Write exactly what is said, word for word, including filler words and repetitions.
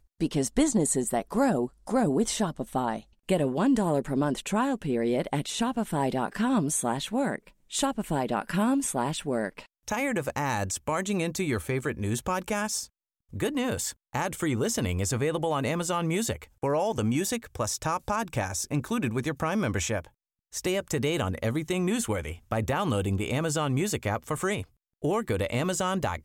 Because businesses that grow, grow with Shopify. Get a one dollar per month trial period at shopify.com slash work. Shopify.com slash work. Tired of ads barging into your favorite news podcasts? Good news. Ad-free listening is available on Amazon Music for all the music plus top podcasts included with your Prime membership. Stay up to date on everything newsworthy by downloading the Amazon Music app for free or go to amazon dot